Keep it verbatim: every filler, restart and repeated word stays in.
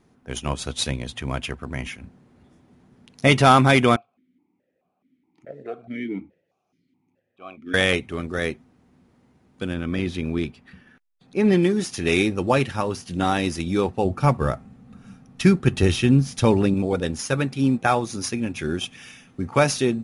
There's no such thing as too much information. Hey, Tom, how you doing? I'm good. How are you doing? Doing great, doing great. Been an amazing week. In the news today, the White House denies a U F O cover-up. Two petitions totaling more than seventeen thousand signatures requested